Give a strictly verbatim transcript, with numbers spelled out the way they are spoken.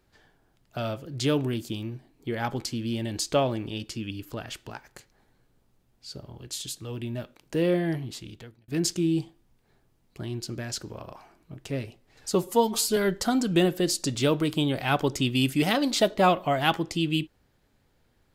of jailbreaking your Apple T V and installing A T V Flash Black. So it's just loading up there. You see Dirk Nowitzki playing some basketball. Okay. So folks, there are tons of benefits to jailbreaking your Apple T V. If you haven't checked out our Apple T V